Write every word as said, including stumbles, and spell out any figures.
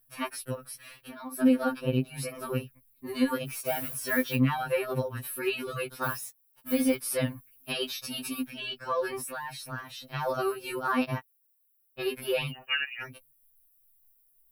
Textbooks can also be located using Louis. New extended searching now available with free Louis Plus. Visit soon. H T T P colon slash slash L O U I F A P A